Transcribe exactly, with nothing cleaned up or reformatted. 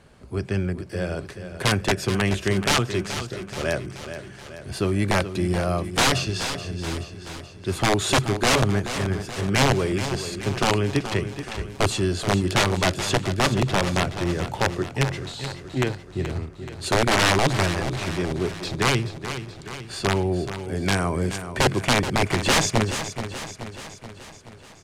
within the uh, context of mainstream politics and stuff, what have you. So you got the uh, fascists and the, this whole secret government, and in many ways is control and dictate, which is when you're talking about the secret government, you're talking about the uh, corporate interests. Yeah. You know. So you got all those dynamics you're dealing with today. So now, if people can't make adjustments